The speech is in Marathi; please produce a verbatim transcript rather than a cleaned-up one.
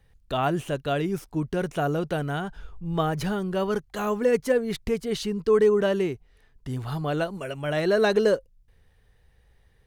काल सकाळी स्कूटर चालवताना माझ्या अंगावर कावळ्याच्या विष्ठेचे शिंतोडे उडाले तेव्हा मला मळमळायला लागलं.